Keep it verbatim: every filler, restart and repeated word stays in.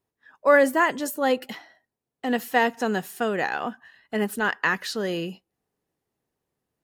Or is that just like an effect on the photo and it's not actually